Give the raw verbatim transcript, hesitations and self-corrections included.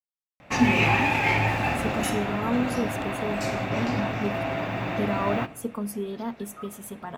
Se consideraba una subespecie del genero "Magnifica", pero ahora se considera especie separada.